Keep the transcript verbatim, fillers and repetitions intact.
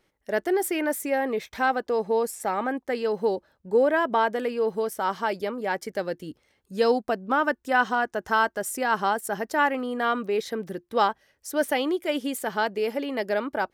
रतनसेनस्य निष्ठावतोः सामन्तयोः गोरा बादलयोः साहाय्यं याचितवती, यौ पद्मावत्याः तथा तस्याः सहचारिणीनां वेषं धृत्वा स्वसैनिकैः सह देहलीनगरं प्राप्तवन्तः।